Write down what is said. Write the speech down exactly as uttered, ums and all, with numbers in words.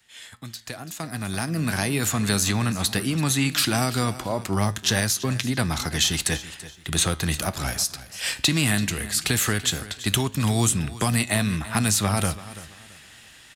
Und der Anfang einer langen Reihe von Versionen aus der E-Musik, Schlager, Pop, Rock, Jazz und Liedermachergeschichte, die bis heute nicht abreißt. Jimi Hendrix, Cliff Richard, die Toten Hosen, Boney M., Hannes Wader.